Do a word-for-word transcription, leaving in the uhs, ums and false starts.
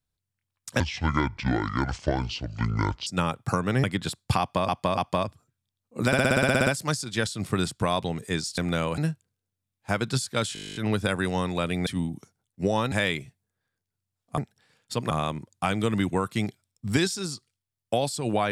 That's what I gotta do. I gotta find something that's not permanent. Like it just pop up, pop up, pop up. That, that, that, that's my suggestion for this problem is to know, have a discussion with everyone, letting to one, hey, um, something, um, I'm going to be working. This is also why